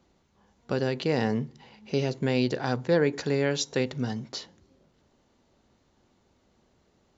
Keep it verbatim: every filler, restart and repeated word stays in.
But again, he has made a very clear statement.